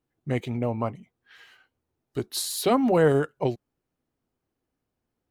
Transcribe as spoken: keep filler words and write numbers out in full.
making no money. But somewhere